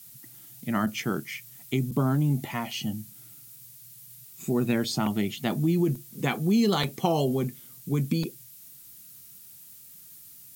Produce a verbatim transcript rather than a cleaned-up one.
in our church, a burning passion for their salvation, that we would, that we like Paul would, would be